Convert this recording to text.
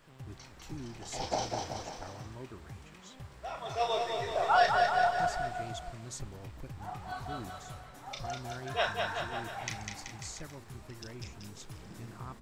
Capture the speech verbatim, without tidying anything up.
with two to six hundred horsepower motor ranges. S M J's permissible equipment includes primary and auxiliary pans in several configurations in option.